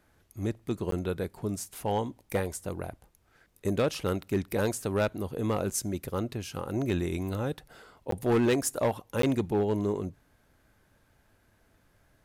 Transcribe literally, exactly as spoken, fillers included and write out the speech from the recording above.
Mitbegründer der Kunstform Gangster-Rap. In Deutschland gilt Gangster-Rap noch immer als migrantische Angelegenheit, obwohl längst auch Eingeborene und